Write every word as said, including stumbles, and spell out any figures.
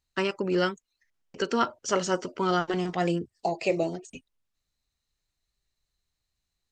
Kayak aku bilang, itu tuh salah satu pengalaman yang paling oke banget sih.